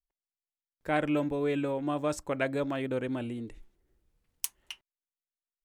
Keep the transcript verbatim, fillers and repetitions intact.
Kar lombo welo ma Vasco da Gama yudore Malindi.